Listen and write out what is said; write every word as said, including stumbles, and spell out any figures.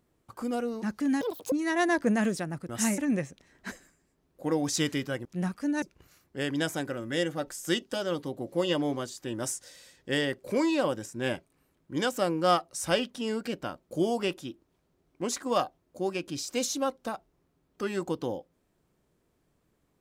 なくなるなくなる気にならなくなるじゃなくて、はい、るんですこれを教えていただきなくなる、えー、皆さんからのメールファックスツイッターでの投稿今夜もお待ちしています、えー、今夜はですね皆さんが最近受けた攻撃もしくは攻撃してしまったということを